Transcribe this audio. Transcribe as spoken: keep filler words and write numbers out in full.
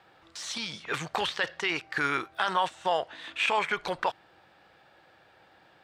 Si vous constatez qu'un enfant change de comportement,